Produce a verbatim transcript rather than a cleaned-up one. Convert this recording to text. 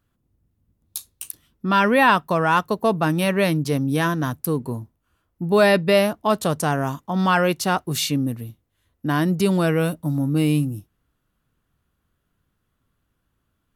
Maria kọrọ akụkọ banyere njem ya na Togo, bụ ebe ọ chọtara ọmarịcha osimiri na ndị nwere omume enyi.